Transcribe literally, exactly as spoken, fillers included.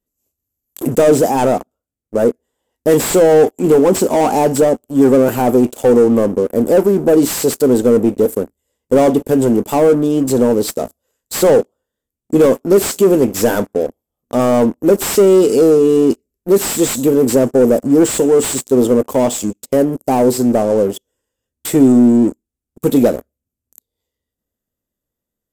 it does add up, right? And so, you know, once it all adds up, you're going to have a total number. And everybody's system is going to be different. It all depends on your power needs and all this stuff. So, you know, let's give an example. Um, let's say a, let's just give an example that your solar system is going to cost you ten thousand dollars to put together.